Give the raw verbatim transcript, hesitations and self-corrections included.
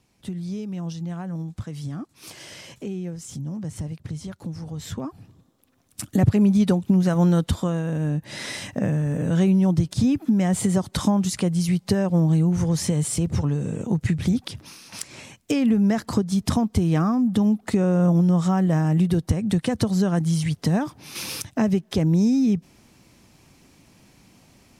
atelier, mais en général, on prévient. Et euh, sinon, bah, c'est avec plaisir qu'on vous reçoit. L'après-midi, donc, nous avons notre euh, euh, réunion d'équipe, mais à seize heures trente jusqu'à dix-huit heures, on réouvre au C S C pour le, au public. Et le mercredi trente et un, donc, euh, on aura la ludothèque de quatorze heures à dix-huit heures avec Camille et